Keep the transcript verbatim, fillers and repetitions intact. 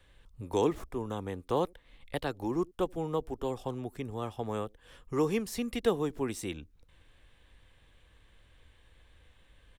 Golf টুৰ্ণামেণ্টত এটা গুৰুত্বপূৰ্ণ পুটৰ সন্মুখীন হোৱাৰ সময়ত ৰহিম চিন্তিত হৈ পৰিছিল।